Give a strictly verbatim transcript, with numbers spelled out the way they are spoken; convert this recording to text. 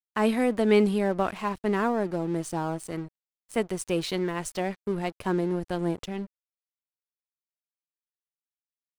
"I heard them in here about half an hour ago, Miss Allison," said the station master, who had come in with a lantern.